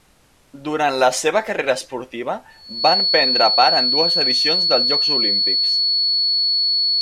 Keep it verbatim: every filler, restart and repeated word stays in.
Durant la seva carrera esportiva van prendre part en dues edicions dels Jocs Olímpics.